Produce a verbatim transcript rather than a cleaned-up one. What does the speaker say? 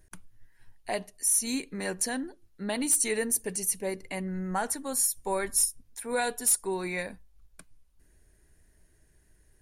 At C. Milton, many students participate in multiple sports throughout the school year.